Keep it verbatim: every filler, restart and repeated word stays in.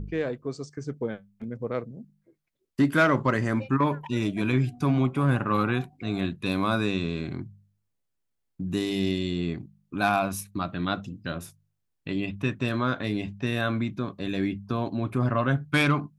que hay cosas que se pueden mejorar, ¿no? Sí, claro, por ejemplo, eh, yo le he visto muchos errores en el tema de, de las matemáticas. En este tema, en este ámbito, eh, le he visto muchos errores, pero